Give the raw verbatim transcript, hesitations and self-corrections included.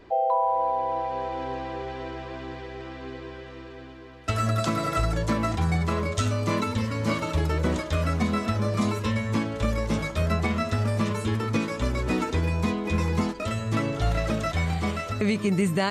Vikindiz'den